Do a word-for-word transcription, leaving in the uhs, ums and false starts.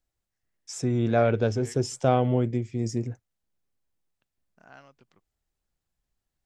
Sí, la verdad, ese ese estaba muy difícil. Ah, no te preocupes.